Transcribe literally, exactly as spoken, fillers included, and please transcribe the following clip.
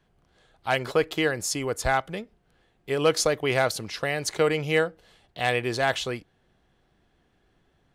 I can click here and see what's happening. It looks like we have some transcoding here, and it is actually